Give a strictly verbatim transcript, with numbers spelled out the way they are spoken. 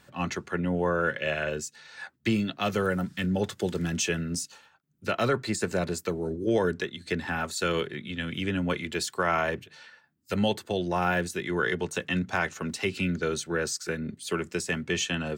entrepreneur, as being other in, in multiple dimensions. The other piece of that is the reward that you can have. So, you know, even in what you described, the multiple lives that you were able to impact from taking those risks and sort of this ambition of